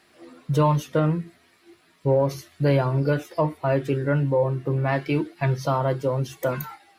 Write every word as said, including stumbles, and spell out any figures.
Johnston was the youngest of five children born to Matthew and Sarah Johnston.